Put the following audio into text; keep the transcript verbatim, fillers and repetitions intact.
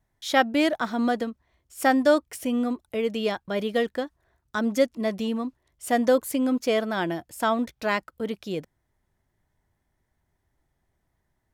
ഷബ്ബീർ അഹമ്മദും സന്തോഖ് സിങ്ങും എഴുതിയ വരികൾക്ക് അംജദ് നദീമും സന്തോഖ് സിങ്ങും ചേർന്നാണ് സൗണ്ട് ട്രാക്ക് ഒരുക്കിയത്.